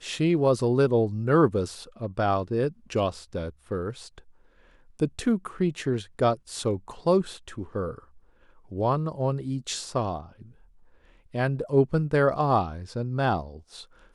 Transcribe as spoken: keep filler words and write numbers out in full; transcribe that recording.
She was a little nervous about it just at first. The two creatures got so close to her, one on each side, and opened their eyes and mouths